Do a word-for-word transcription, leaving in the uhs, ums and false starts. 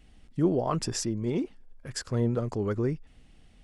"You want to see me?" exclaimed Uncle Wiggily.